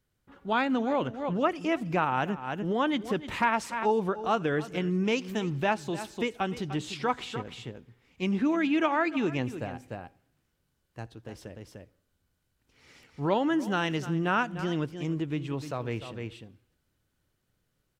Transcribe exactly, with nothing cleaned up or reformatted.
Why in the world? What if God wanted to pass over others and make them vessels fit unto destruction? And who are you to argue against that? That's what they say. Romans nine is not dealing with individual salvation.